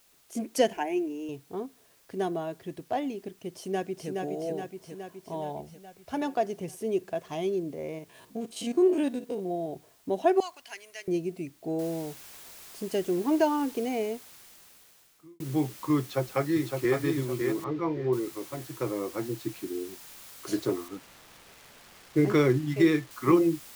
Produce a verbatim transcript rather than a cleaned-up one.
진짜 다행히 어 그나마 그래도 빨리 그렇게 진압이 되고 어 파면까지 됐으니까 다행인데 뭐 지금 그래도 또 뭐 뭐 활보하고 다닌다는 얘기도 있고 진짜 좀 황당하긴 해. 그 뭐 그 자 자기 개 데리고도 한강공원에서 산책하다가 사진 찍히고 그랬잖아. 그러니까 이게 그런